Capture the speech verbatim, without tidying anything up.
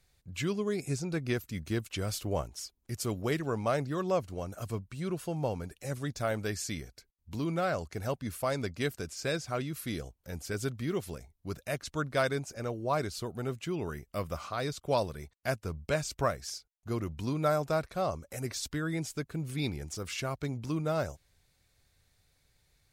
Jewelry isn't a gift you give just once. It's a way to remind your loved one of a beautiful moment every time they see it. Blue Nile can help you find the gift that says how you feel and says it beautifully, with expert guidance and a wide assortment of jewelry of the highest quality at the best price. Go to Blue Nile dot com and experience the convenience of shopping Blue Nile.